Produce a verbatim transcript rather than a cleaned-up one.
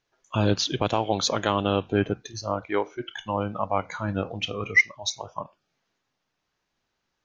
Als Überdauerungsorgane bildet dieser Geophyt-Knollen aber keine unterirdischen Ausläufer.